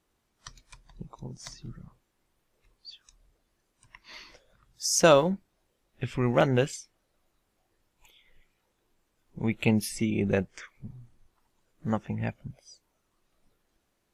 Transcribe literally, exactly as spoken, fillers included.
equals zero. zero. So if we run this, we can see that nothing happens.